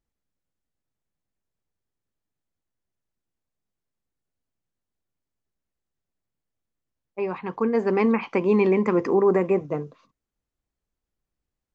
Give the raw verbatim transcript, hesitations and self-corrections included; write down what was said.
ايوه، احنا كنا زمان محتاجين اللي انت بتقوله ده جدا.